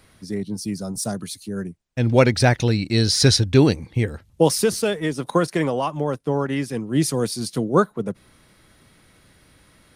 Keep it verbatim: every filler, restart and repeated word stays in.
these agencies on cybersecurity. And what exactly is CISA doing here? Well, CISA is, of course, getting a lot more authorities and resources to work with the